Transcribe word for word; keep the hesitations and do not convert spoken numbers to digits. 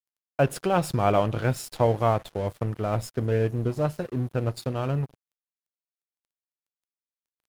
Als Glasmaler und Restaurator von Glasgemälden besaß er internationalen Ruf.